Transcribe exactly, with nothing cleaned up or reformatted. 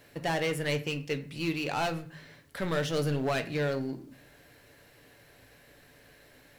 But that is, and I think the beauty of commercials and what you're